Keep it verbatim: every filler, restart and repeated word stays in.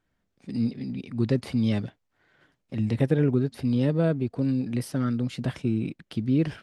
في الن- جداد في النيابة. الدكاترة الجدد في النيابة بيكون لسه ما عندهمش دخل كبير،